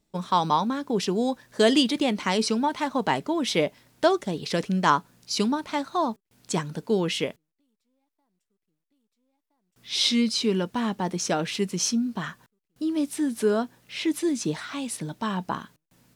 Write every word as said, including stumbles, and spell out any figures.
公号毛妈故事屋和荔枝电台熊猫太后摆故事都可以收听到熊猫太后讲的故事。失去了爸爸的小狮子辛巴，因为自责是自己害死了爸爸，